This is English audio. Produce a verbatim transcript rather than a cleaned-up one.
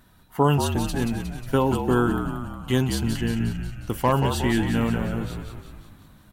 For instance, in Felsberg, Gensingen, the pharmacy is known as